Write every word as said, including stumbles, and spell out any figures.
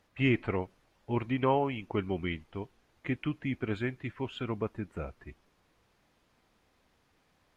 Pietro ordinò in quel momento che tutti i presenti fossero battezzati.